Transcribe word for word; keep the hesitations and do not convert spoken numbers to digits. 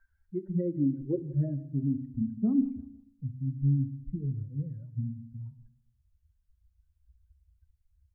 It's Higgins wouldn't have so much consumption if you breathe purer air when it's light.